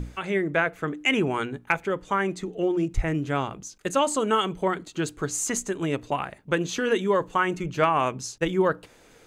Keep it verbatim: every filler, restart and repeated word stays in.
not hearing back from anyone after applying to only ten jobs. It's also not important to just persistently apply, but ensure that you are applying to jobs that you are